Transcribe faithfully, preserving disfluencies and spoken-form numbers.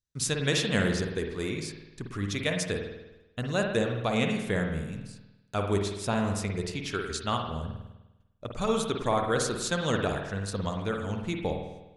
Send missionaries, if they please, to preach against it, and let them, by any fair means, of which silencing the teacher is not one, oppose the progress of similar doctrines among their own people.